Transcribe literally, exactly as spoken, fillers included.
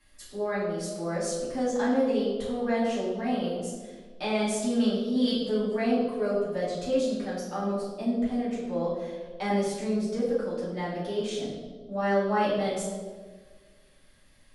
exploring these forests because under the torrential rains and steaming heat, the rank growth of vegetation becomes almost impenetrable and the streams difficult of navigation. While white men